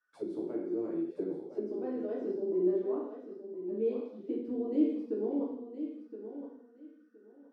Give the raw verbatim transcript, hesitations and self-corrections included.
Ce ne sont pas des oreilles, évidemment. Ce ne sont pas des oreilles, ce sont des nageoires, mais qui fait tourner justement